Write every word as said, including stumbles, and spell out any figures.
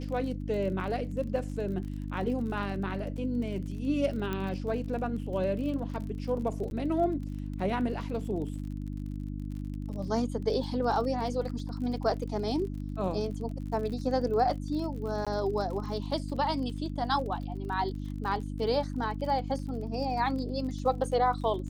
شويه معلقه زبده في عليهم مع معلقتين دقيق مع شويه لبن صغيرين وحبه شوربه فوق منهم، هيعمل احلى صوص. والله تصدقي حلوة قوي، انا عايزه اقول لك مش هتاخد منك وقت كمان. اه يعني انت ممكن تعمليه كده دلوقتي و... و... وهيحسوا بقى ان في تنوع، يعني مع ال... مع الفراخ مع كده هيحسوا ان هي يعني ايه مش وجبه سريعه خالص.